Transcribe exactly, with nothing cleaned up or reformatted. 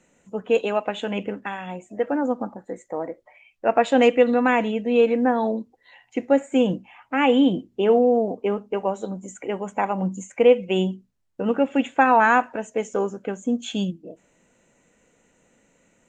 Porque eu apaixonei pelo... Ah, isso... depois nós vamos contar essa história. Eu apaixonei pelo meu marido e ele não. Tipo assim, aí eu, eu, eu, gosto muito de, eu gostava muito de escrever. Eu nunca fui de falar para as pessoas o que eu sentia.